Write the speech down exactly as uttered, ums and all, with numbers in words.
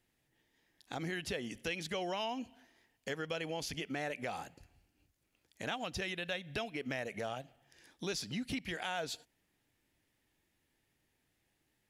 I'm here to tell you, things go wrong, everybody wants to get mad at God. And I want to tell you today, don't get mad at God. Listen, you keep your eyes